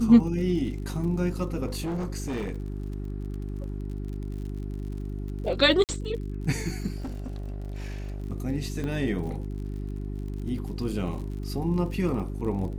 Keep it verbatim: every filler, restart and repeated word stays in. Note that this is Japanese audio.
かわいい。考え方が中学生。バカにしてる。バカにしてないよ。いいことじゃん。そんなピュアな心持っ